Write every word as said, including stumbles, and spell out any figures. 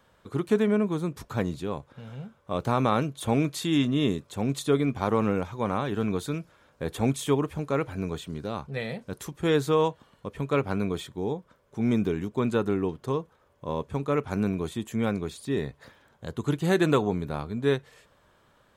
그렇게 되면 그것은 북한이죠. 음. 어, 다만 정치인이 정치적인 발언을 하거나 이런 것은 정치적으로 평가를 받는 것입니다. 네. 투표에서 평가를 받는 것이고 국민들, 유권자들로부터 어, 평가를 받는 것이 중요한 것이지 또 그렇게 해야 된다고 봅니다. 근데